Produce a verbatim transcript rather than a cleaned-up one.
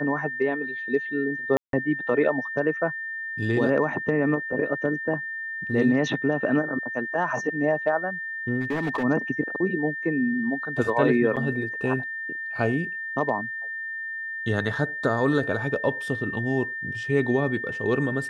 واحد بيعمل الفلفل اللي انت بتقولها دي بطريقه مختلفه، ليه لا؟ والاقي واحد تاني بيعمله بطريقه ثالثه. ليه لان لا؟ هي شكلها، فانا لما اكلتها حسيت ان هي فعلا مم. فيها مكونات كتير قوي، ممكن ممكن تختلف من تتغير، واحد ممكن تتعمل. للتاني، حقيقي. طبعا. يعني حتى هقول لك على حاجة أبسط الأمور، مش هي جواها بيبقى شاورما مثلا؟